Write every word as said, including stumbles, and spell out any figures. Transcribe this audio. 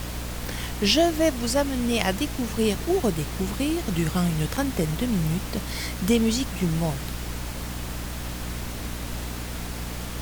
Je vais vous amener à découvrir ou redécouvrir, durant une trentaine de minutes, des musiques du monde.